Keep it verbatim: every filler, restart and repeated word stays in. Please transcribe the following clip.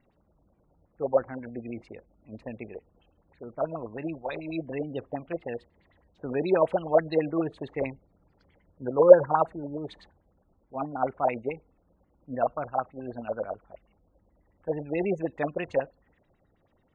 to about one hundred degrees here in centigrade. So, we are talking about a very wide range of temperatures. So, very often what they will do is to say in the lower half you use one alpha I j, in the upper half you use another alpha I j, because it varies with temperature.